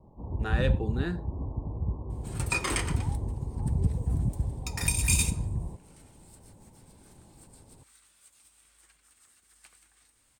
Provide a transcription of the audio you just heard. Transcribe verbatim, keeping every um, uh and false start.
na Apple, né?